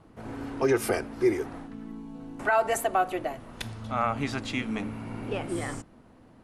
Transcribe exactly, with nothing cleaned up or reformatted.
or your friend, period. Proudest about your dad? Uh, his achievement. Yes. Yeah.